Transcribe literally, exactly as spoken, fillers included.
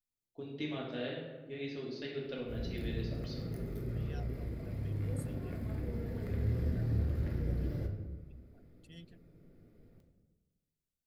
कुंती माता है। यही सो- सही उत्तर होना चाहिए मेरे हिसाब से। नहीं, आपका उत्तर बिल्कुल सही है। ठीक है।